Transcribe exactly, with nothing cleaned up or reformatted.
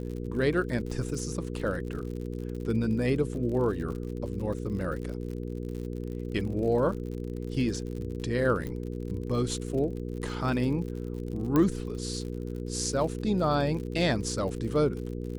greater antithesis of character than the native warrior of North America. In war, he is daring, boastful, cunning, ruthless, self-denying, and self-devoted.